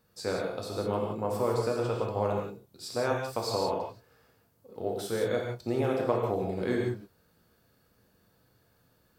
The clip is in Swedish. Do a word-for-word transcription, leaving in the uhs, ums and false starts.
Alltså där man, man föreställer sig att man har en slät fasad och så är öppningarna till balkongen ut.